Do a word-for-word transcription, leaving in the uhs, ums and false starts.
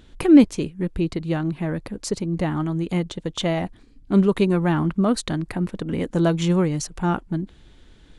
"Committee," repeated young Herricote, sitting down on the edge of a chair and looking around most uncomfortably at the luxurious apartment.